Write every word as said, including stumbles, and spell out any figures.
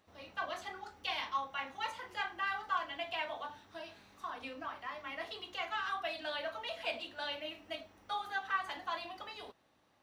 เฮ้ยแต่ว่าฉันว่าแกเอาไปเพราะว่าฉันจำได้ว่าตอนนั้นแกบอกว่าเฮ้ยขอยืมหน่อยได้ไหมแล้วทีนี้แกก็เอาไปเลยแล้วก็ไม่เห็นอีกเลยในในตู้เสื้อผ้าฉันตอนนี้มันก็ไม่อยู่